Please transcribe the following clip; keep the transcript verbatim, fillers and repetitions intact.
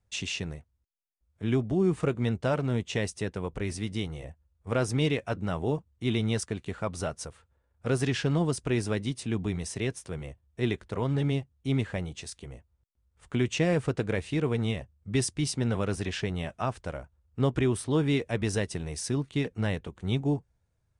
защищены. Любую фрагментарную часть этого произведения, в размере одного или нескольких абзацев, разрешено воспроизводить любыми средствами, электронными и механическими, включая фотографирование без письменного разрешения автора, но при условии обязательной ссылки на эту книгу